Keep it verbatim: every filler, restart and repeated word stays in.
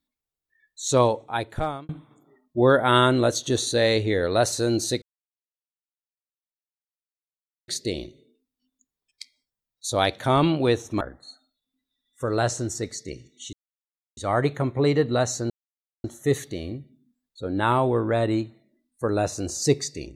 So I come, we're on, let's just say here, lesson sixteen. So I come with my for lesson sixteen. She's already completed lesson fifteen, so now we're ready for lesson sixteen.